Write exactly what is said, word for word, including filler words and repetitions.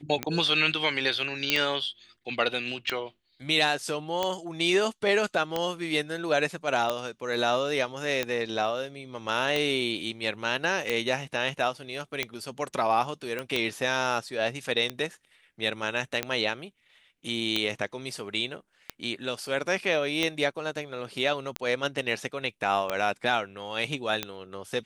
¿Cómo, cómo son en tu familia? ¿Son unidos? ¿Comparten mucho? Mira, somos unidos, pero estamos viviendo en lugares separados. Por el lado, digamos, de- del lado de mi mamá y, y mi hermana, ellas están en Estados Unidos, pero incluso por trabajo tuvieron que irse a ciudades diferentes. Mi hermana está en Miami y está con mi sobrino. Y lo suerte es que hoy en día con la tecnología uno puede mantenerse conectado, ¿verdad? Claro, no es igual, no, no se